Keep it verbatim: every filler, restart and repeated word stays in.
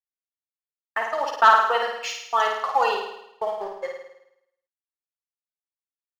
I thought about whether we should find coin bottle with